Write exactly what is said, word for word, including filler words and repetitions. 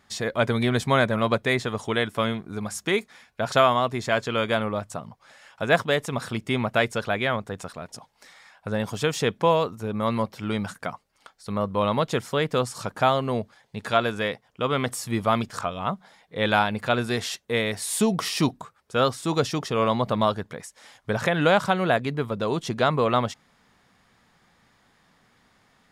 שאתם מגיעים לשמונה, אתם לא בתשע וכולי, לפעמים זה מספיק, ועכשיו אמרתי שעד שלא הגענו לא עצרנו. אז איך בעצם מחליטים מתי צריך להגיע ומתי צריך לעצור? אז אני חושב שפה זה מאוד מאוד תלוי מחקר. זאת אומרת, בעולמות של פרייטוס חקרנו, נקרא לזה, לא באמת סביבה מתחרה, אלא נקרא לזה ש, אה, סוג שוק, בסדר? סוג השוק של עולמות המרקט פלייס. ולכן לא יכלנו להגיד בוודאות שגם בעולם הש...